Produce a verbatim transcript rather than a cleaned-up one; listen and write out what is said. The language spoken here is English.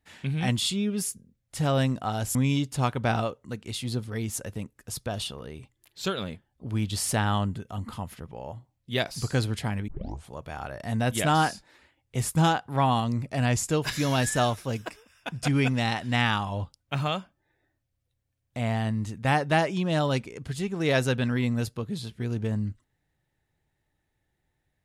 Mm-hmm. And she was telling us, when we talk about like issues of race, I think especially. Certainly. We just sound uncomfortable. Yes. Because we're trying to be careful about it. And that's yes. not, it's not wrong. And I still feel myself like doing that now. Uh-huh. And that, that email, like particularly as I've been reading this book, has just really been